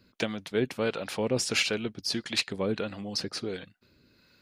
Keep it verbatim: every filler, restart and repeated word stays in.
damit weltweit an vorderster Stelle bezüglich Gewalt an Homosexuellen.